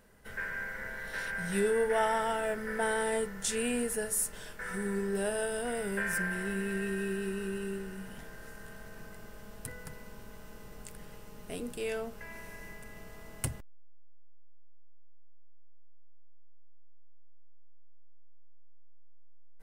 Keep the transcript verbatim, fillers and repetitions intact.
You are my Jesus who loves me. Thank you.